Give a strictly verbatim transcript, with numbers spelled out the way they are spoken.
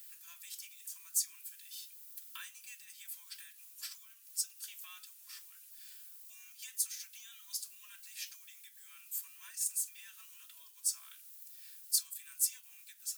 Ein paar wichtige Informationen für dich. Einige der hier vorgestellten Hochschulen sind private Hochschulen. Um hier zu studieren, musst du monatlich Studiengebühren von meistens mehreren hundert Euro zahlen. Zur Finanzierung gibt es